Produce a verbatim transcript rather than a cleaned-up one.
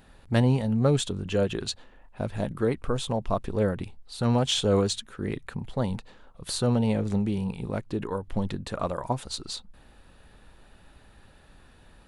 Many and most of the judges have had great personal popularity, so much so as to create complaint of so many of them being elected or appointed to other offices.